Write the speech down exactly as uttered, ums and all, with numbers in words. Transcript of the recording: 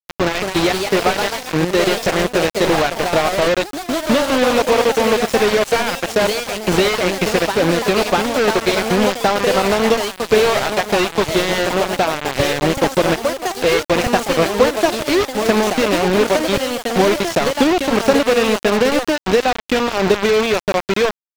una vez que ya se van directamente de este lugar. Los trabajadores no estuvieron de acuerdo con lo que se leyó acá, a pesar de que se mencionó parte de lo que ellos mismos estaban demandando, pero acá se dijo que no estaban eh, muy conformes eh, con estas respuestas y se mantiene un grupo aquí movilizado. Estuvimos conversando con el intendente de la región del Biobío, se refirió